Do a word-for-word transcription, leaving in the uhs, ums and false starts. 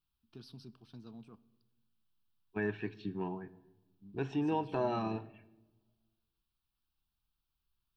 quelles sont ses prochaines aventures. Ouais, effectivement, oui. Bah, C'est sinon, difficile de t'as,